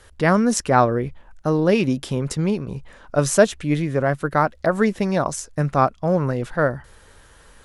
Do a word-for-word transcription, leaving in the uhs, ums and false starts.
Down this gallery, a lady came to meet me, of such beauty that I forgot everything else and thought only of her.